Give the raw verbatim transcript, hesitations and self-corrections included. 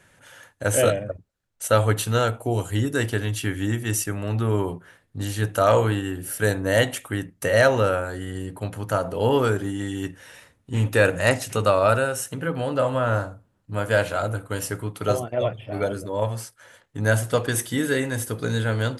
Essa, É, essa rotina corrida que a gente vive, esse mundo digital e frenético, e tela, e computador, e, e internet toda hora, sempre é bom dar uma, uma viajada, conhecer dá culturas uma novas, lugares relaxada. novos. E nessa tua pesquisa aí, nesse teu planejamento,